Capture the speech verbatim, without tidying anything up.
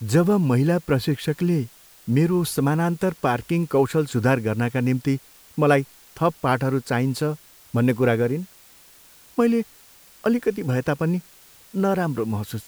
जब महिला प्रशिक्षकले मेरो समानान्तर पार्किङ कौशल सुधार गर्नाका निम्ति मलाई थप पाठहरू चाहिन्छ भन्ने कुरा गरिन्, मैले अलिकति भए तापनि नराम्रो महसुस